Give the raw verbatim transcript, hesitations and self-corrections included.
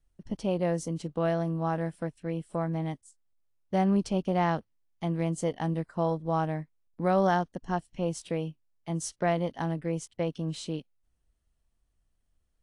potatoes into boiling water for three to four minutes. Then we take it out and rinse it under cold water. Roll out the puff pastry and spread it on a greased baking sheet.